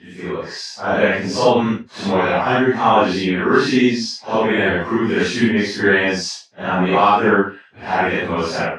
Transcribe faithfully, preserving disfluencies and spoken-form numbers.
Felix. Uh, a consultant to more than one hundred colleges and universities, helping them improve their student experience, and I'm the author of How to Get the Most Out of